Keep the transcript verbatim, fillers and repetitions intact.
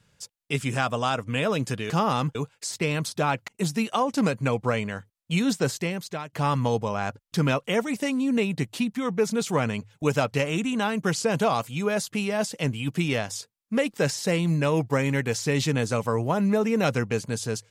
If you have a lot of mailing to do, Stamps dot com is the ultimate no-brainer. Use the Stamps dot com mobile app to mail everything you need to keep your business running with up to eighty-nine percent off U S P S and U P S. Make the same no-brainer decision as over one million other businesses